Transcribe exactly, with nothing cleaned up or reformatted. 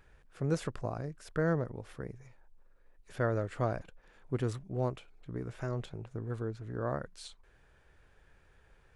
From this reply, experiment will free thee, if e'er thou try it, which is wont to be the fountain to the rivers of your arts.